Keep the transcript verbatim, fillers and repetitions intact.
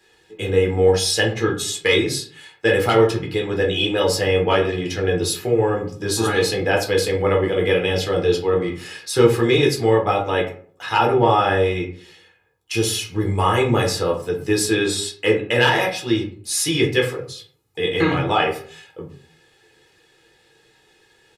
in a more centered space, that if I were to begin with an email saying, why did you turn in this form? This is right. missing, that's missing. When are we going to get an answer on this? What are we? So for me, it's more about like, how do I just remind myself that this is, and, and I actually see a difference in, in mm. my life.